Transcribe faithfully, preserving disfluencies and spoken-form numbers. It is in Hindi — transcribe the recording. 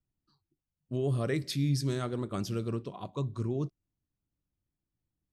वो हर एक चीज़ में अगर मैं कंसिडर करूँ तो आपका ग्रोथ